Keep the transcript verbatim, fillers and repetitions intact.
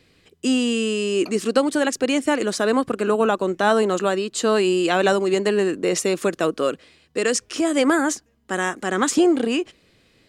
Y disfrutó mucho de la experiencia, y lo sabemos porque luego lo ha contado y nos lo ha dicho y ha hablado muy bien de, de ese fuerte autor. Pero es que además, para, para más Inri,